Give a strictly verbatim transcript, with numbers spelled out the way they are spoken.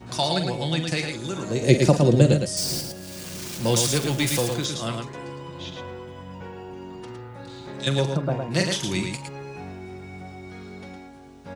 Calling will only take literally a couple of minutes. Most of it will be focused on, and we'll come back next week